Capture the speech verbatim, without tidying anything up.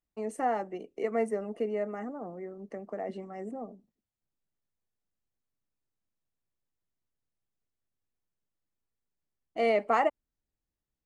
sabe? Eu, mas eu não queria mais, não. Eu não tenho coragem mais, não. É, parece.